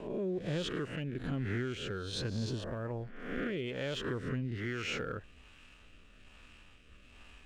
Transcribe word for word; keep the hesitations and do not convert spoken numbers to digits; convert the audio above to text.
"Oh, ask your friend to come here, sir," said Missus Bartle. "Pray, ask your friend here, sir."